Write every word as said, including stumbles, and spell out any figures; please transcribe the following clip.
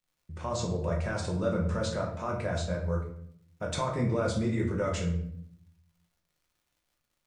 Possible by Cast eleven Prescott Podcast Network, a Talking Glass media production.